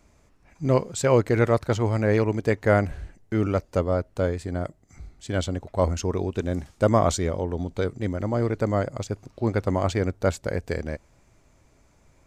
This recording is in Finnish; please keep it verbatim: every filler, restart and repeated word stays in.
No se oikeuden ratkaisuhan ei ollut mitenkään yllättävä, että ei siinä sinänsä niin kuin kauhean suuri uutinen tämä asia ollut, mutta nimenomaan juuri tämä asia, kuinka tämä asia nyt tästä etenee.